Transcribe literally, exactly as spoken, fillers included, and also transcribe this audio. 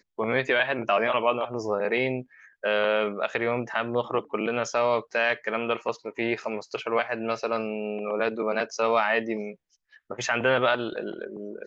كوميونتي واحد متعودين على بعض واحنا صغيرين. آه، اخر يوم امتحان بنخرج كلنا سوا بتاع الكلام ده. الفصل فيه خمستاشر واحد مثلا، ولاد وبنات سوا عادي. م- مفيش عندنا بقى ال- ال- ال-